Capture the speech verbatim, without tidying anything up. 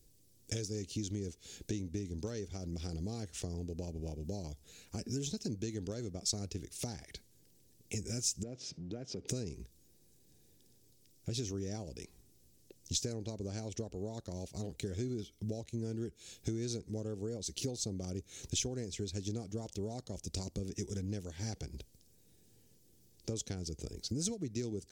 as they accuse me of being big and brave, hiding behind a microphone, blah, blah, blah, blah, blah, blah. I, there's nothing big and brave about scientific fact. And that's, that's, that's a thing. That's just reality. You stand on top of the house, drop a rock off. I don't care who is walking under it, who isn't, whatever else. It kills somebody. The short answer is, had you not dropped the rock off the top of it, it would have never happened. Those kinds of things. And this is what we deal with